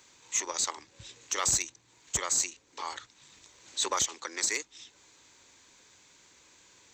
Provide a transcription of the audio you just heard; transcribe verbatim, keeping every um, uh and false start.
सुबह शाम चौरासी चौरासी बार सुबह शाम करने से